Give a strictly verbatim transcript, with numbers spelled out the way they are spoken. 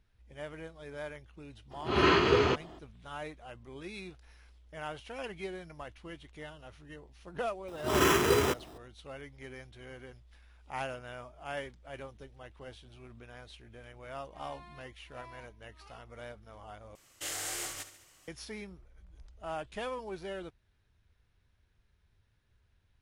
and evidently that includes Monster, Length of Night, I believe. And I was trying to get into my Twitch account, and I forget, forgot where the hell the password, so I didn't get into it. And I don't know. I, I don't think my questions would have been answered anyway. I'll, I'll make sure I'm in it next time, but I have no high hope. It seemed uh, Kevin was there the